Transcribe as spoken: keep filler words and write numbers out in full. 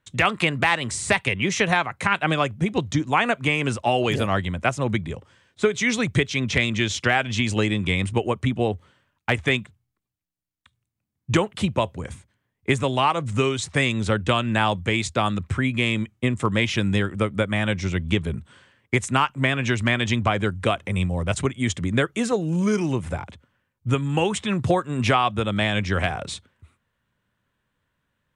Duncan batting second. You should have a con. I mean, like people do. Lineup game is always yeah. an argument. That's no big deal. So it's usually pitching changes, strategies late in games. But what people, I think, don't keep up with is a lot of those things are done now based on the pregame information the, that managers are given. It's not managers managing by their gut anymore. That's what it used to be. And there is a little of that. The most important job that a manager has